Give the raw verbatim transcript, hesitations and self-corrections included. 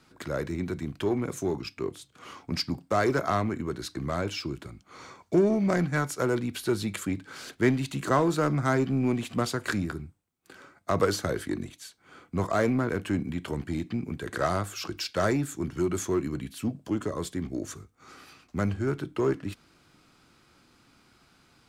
Kleide hinter dem Turm hervorgestürzt und schlug beide Arme über des Gemahls Schultern. »O, mein herzallerliebster Siegfried, wenn dich die grausamen Heiden nur nicht massakrieren!« Aber es half ihr nichts. Noch einmal ertönten die Trompeten, und der Graf schritt steif und würdevoll über die Zugbrücke aus dem Hofe. Man hörte deutlich